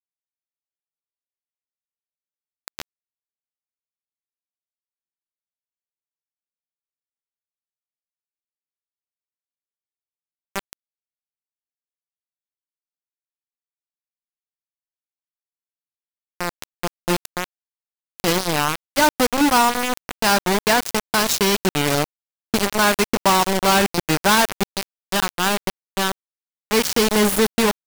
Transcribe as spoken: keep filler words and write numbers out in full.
Ya. Ya kadın bağımlılık ya bu gerçekten şeye giriyor. Filmlerdeki bağımlılar gibi ver, ver, ver, ver ve şey lezzeti yok.